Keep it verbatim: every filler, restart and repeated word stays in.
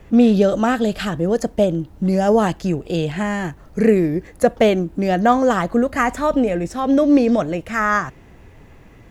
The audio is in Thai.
มีเยอะมากเลยค่ะไม่ว่าจะเป็นเนื้อวากิว เอ ห้า หรือจะเป็นเนื้อน่องลายคุณลูกค้าชอบเหนียวหรือชอบนุ่มมีหมดเลยค่ะ